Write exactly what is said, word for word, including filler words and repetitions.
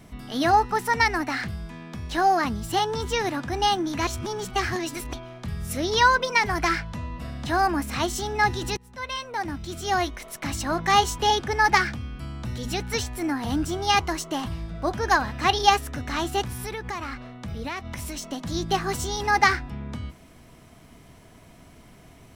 ようこそなのだ。今日はにせんにじゅうろくねんにがつにした水曜日なのだ。今日も最新の技術トレンドの記事をいくつか紹介していくのだ。技術室のエンジニアとして僕が分かりやすく解説するからリラックスして聞いてほしいのだ。